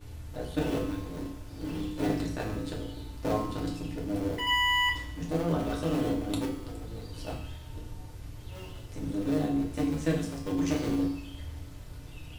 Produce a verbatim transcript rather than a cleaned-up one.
Ben söylüyorum. Göstermek için devam çalıştığım firmaları. Müşteri var, baksana olmayı. Yani teknik servis aslında bu şekilde.